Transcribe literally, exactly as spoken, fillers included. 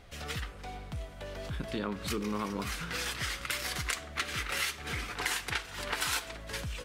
Vediamo solo una mano.